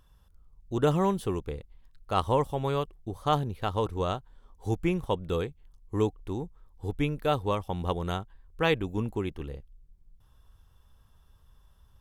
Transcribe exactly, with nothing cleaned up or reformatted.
উদাহৰণস্বৰূপে, কাহৰ সময়ত উশাহ-নিশাহত হোৱা হুপিং শব্দই ৰোগটো হুপিং কাহ হোৱাৰ সম্ভাৱনা প্ৰায় দুগুণ কৰি তোলে।